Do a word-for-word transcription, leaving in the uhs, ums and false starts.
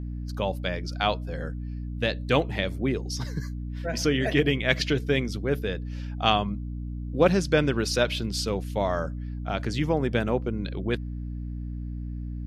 golf bags out there that don't have wheels. Right. So you're getting extra things with it. Um, what has been the reception so far? Uh, 'cause you've only been open with